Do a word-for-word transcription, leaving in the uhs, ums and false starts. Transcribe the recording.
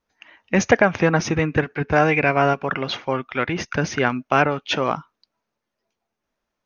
Esta canción ha sido interpretada y grabada por Los Folkloristas y Amparo Ochoa.